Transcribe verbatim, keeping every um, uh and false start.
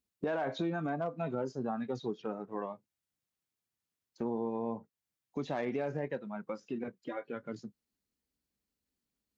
यार एक्चुअली ना मैं ना अपना घर सजाने का सोच रहा था थोड़ा। तो कुछ आइडियाज है क्या तुम्हारे पास कि क्या क्या कर सकते।